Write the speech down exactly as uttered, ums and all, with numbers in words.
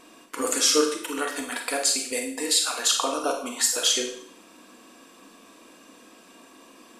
Professor titular de Mercats i Vendes a l'Escola d'Administració.